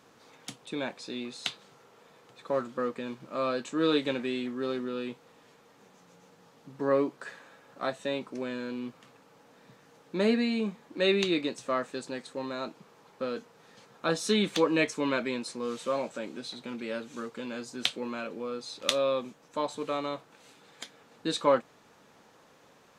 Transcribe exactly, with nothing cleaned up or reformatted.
two maxis. This card's broken. Uh, it's really going to be really, really broke, I think, when maybe maybe against Fire Fist next format, but I see for next format being slow, so I don't think this is going to be as broken as this format it was. Uh, Fossil Dyna. This card.